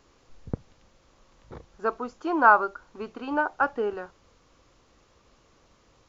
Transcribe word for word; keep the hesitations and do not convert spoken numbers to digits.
запусти навык витрина отеля